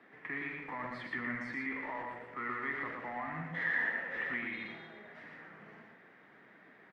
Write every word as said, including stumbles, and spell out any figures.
Take constituency of Berwick upon Tweed.